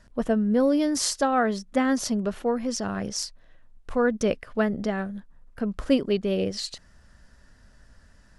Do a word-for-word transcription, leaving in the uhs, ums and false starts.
with a million stars dancing before his eyes. Poor Dick went down, completely dazed.